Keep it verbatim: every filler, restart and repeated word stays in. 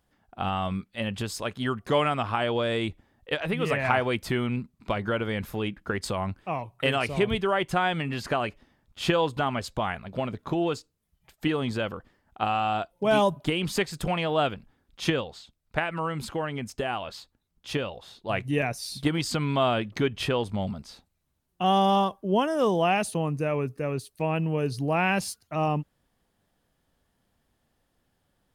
Um, and it just like you're going on the highway. I think it was yeah. like Highway Tune by Greta Van Fleet. Great song. Oh, great and like song. Hit me at the right time and just got like chills down my spine. Like one of the coolest feelings ever. Uh, well, Game Six of twenty eleven, chills. Pat Maroon scoring against Dallas, chills. Like, yes, give me some uh, good chills moments. Uh, one of the last ones that was that was fun was last um